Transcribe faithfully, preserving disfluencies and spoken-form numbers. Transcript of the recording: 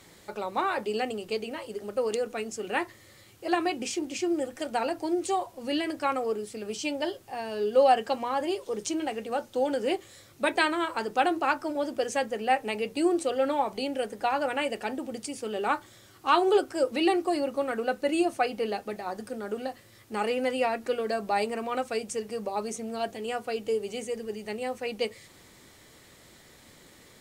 பார்க்கலாமா அப்படின்லாம் நீங்கள் கேட்டிங்கன்னா இதுக்கு மட்டும் ஒரே ஒரு பாயிண்ட் சொல்கிறேன். எல்லாமே டிஷ்யூம் டிஷ்யூம்னு இருக்கிறதால கொஞ்சம் வில்லனுக்கான ஒரு சில விஷயங்கள் லோவாக இருக்க மாதிரி ஒரு சின்ன நெகட்டிவாக தோணுது. பட் ஆனால் அது படம் பார்க்கும்போது பெருசாக தெரியல. நெகட்டிவ்னு சொல்லணும் அப்படின்றதுக்காக வேணால் இதை கண்டுபிடிச்சி சொல்லலாம். அவங்களுக்கு வில்லனுக்கும் இவருக்கும் நடுவில் பெரிய ஃபைட் இல்லை. பட் அதுக்கு நடுவில் நிறைய நிறைய ஆட்களோட பயங்கரமான ஃபைட்ஸ் இருக்குது. பாபி சிம்ஹா தனியாக ஃபைட்டு, விஜய் சேதுபதி தனியாக ஃபைட்டு,